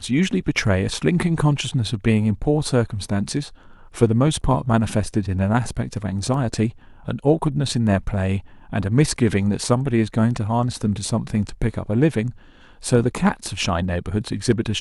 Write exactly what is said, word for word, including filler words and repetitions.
usually portray a slinking consciousness of being in poor circumstances, for the most part manifested in an aspect of anxiety, an awkwardness in their play, and a misgiving that somebody is going to harness them to something to pick up a living, so the cats of shy neighbourhoods exhibit a